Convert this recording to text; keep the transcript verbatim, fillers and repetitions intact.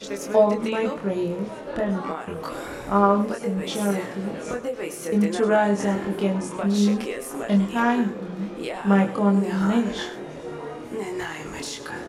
All my prayers, benefits, alms and charities seem to rise up against me and heighten my condemnation.